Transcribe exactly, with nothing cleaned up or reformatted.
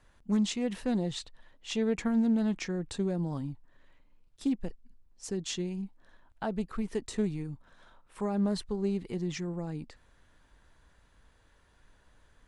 When she had finished, she returned the miniature to Emily. "Keep it," said she. "I bequeath it to you, for I must believe it is your right."